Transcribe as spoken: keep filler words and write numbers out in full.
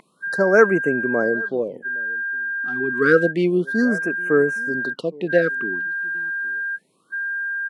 Tell everything to my employer. I would rather be refused at first than detected afterwards.